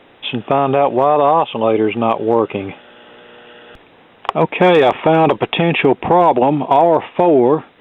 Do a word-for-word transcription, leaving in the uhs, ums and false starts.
and find out why the oscillator is not working. Okay, I found a potential problem, R four.